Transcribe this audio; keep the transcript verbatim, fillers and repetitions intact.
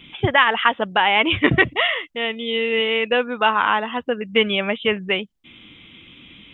ده على حسب بقى يعني. يعني ده بيبقى على حسب الدنيا ماشية ازاي.